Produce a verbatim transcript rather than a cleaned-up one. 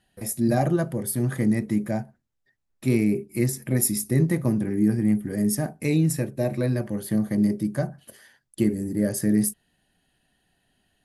aislar la porción genética que es resistente contra el virus de la influenza e insertarla en la porción genética que vendría a ser